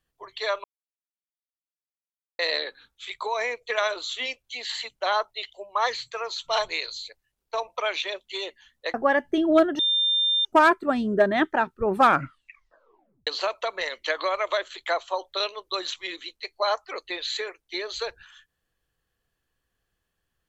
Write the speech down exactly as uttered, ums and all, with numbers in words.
porque a, é, ficou entre as vinte cidades com mais transparência. Então, para a gente... É... Agora tem o ano de quatro ainda, né, para aprovar? Exatamente. Agora vai ficar faltando dois mil e vinte e quatro, eu tenho certeza